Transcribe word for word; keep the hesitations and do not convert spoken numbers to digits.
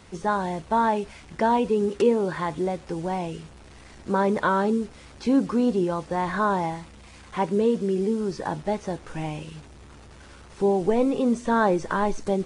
desire by guiding ill had led the way. Mine eyne, too greedy of their hire, had made me lose a better prey. For when in sighs I spent